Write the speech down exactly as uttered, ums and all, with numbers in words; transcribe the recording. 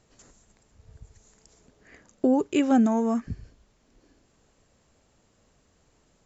у иванова